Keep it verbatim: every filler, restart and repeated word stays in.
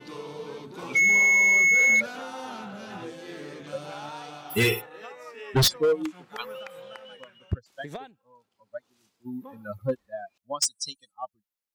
Yeah. The story from the perspective of a regular dude in the hood that wants to take an opportunity.